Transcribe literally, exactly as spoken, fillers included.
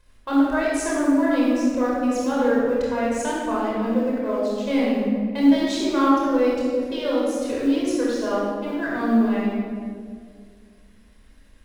On bright summer mornings Dorothy's mother would tie a sunbonnet under the girl's chin, and then she romped away to the fields to amuse herself in her own way.